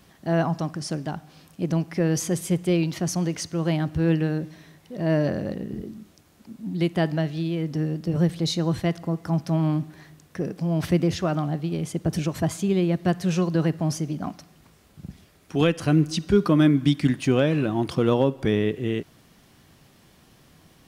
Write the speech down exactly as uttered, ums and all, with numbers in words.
euh, en tant que soldat. Et donc, euh, ça, c'était une façon d'explorer un peu le, euh, l'état de ma vie et de, de réfléchir au fait que quand on, que, qu'on fait des choix dans la vie, et c'est pas toujours facile, et il n'y a pas toujours de réponse évidente. Pour être un petit peu quand même biculturel entre l'Europe et, et